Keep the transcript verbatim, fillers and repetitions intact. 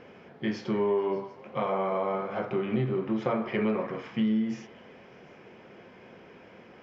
is to uh have to you need to do some payment of the fees